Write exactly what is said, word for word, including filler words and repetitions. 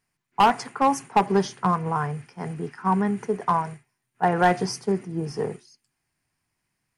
Articles published online can be commented on by registered users.